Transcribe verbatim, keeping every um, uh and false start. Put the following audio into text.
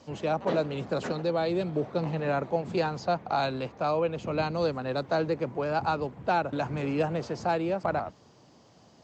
anunciadas por la administración de Biden buscan generar confianza al Estado venezolano de manera tal de que pueda adoptar las medidas necesarias para